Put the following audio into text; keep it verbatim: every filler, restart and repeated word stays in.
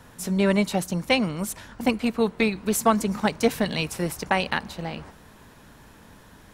some new and interesting things, I think people will be responding quite differently to this debate, actually.